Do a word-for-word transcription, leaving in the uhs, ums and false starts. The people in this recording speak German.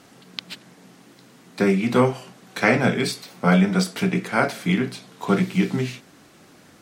Der jedoch keiner ist, weil ihm das Prädikat fehlt, korrigiert mich